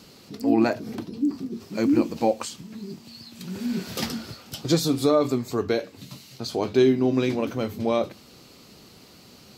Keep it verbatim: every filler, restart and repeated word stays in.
or let open up the box. I just observe them for a bit. That's what I do normally when I come home from work.